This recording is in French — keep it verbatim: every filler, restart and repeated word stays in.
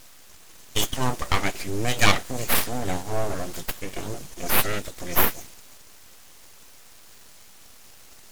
Ils tentent avec une méga conviction le rôle du prudent, le saint policier.